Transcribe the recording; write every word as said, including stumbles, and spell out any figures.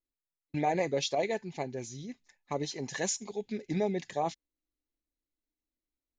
In meiner übersteigerten Fantasie habe ich Interessengruppen immer mit Graf